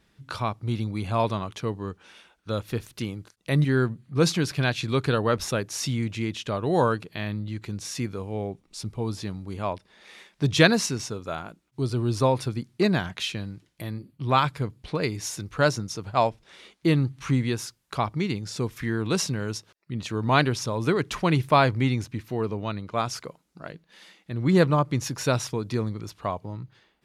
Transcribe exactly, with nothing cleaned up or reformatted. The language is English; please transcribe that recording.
COP meeting we held on October the fifteenth. And your listeners can actually look at our website, C U G H dot org, and you can see the whole symposium we held. The genesis of that was a result of the inaction and lack of place and presence of health in previous COP meetings. So for your listeners, we need to remind ourselves there were twenty-five meetings before the one in Glasgow, right? And we have not been successful at dealing with this problem.